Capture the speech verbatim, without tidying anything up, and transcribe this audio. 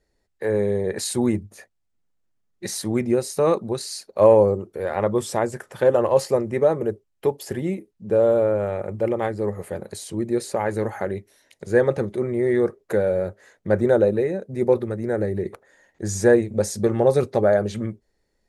آه السويد. السويد يا اسطى، بص اه انا بص عايزك تتخيل، انا اصلا دي بقى من التوب ثلاثة ده. ده اللي انا عايز اروحه فعلا، السويد يا اسطى عايز اروح عليه. زي ما انت بتقول نيويورك آه، مدينة ليلية، دي برضو مدينة ليلية. ازاي؟ بس بالمناظر الطبيعية، مش